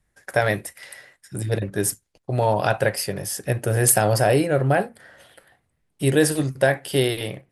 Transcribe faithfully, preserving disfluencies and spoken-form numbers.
exactamente. Sus diferentes como atracciones. Entonces estábamos ahí normal y resulta que